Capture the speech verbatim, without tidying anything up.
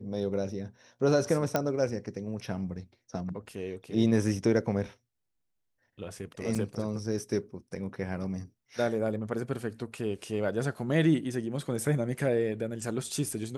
me dio gracia. Pero ¿sabes qué no me está dando gracia? Que tengo mucha hambre, Sam. Ok, ok. Y necesito ir a comer. Lo acepto, lo acepto. Entonces, este, pues, tengo que dejarme. Dale, dale, me parece perfecto que, que vayas a comer y, y seguimos con esta dinámica de, de analizar los chistes. Yo siento